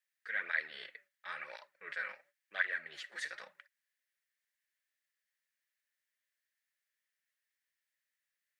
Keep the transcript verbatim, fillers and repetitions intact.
くらい前にあのフロリダのマイアミに引っ越してたと。